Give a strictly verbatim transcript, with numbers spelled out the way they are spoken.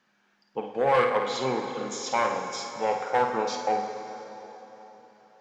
The boy observed in silence the progress of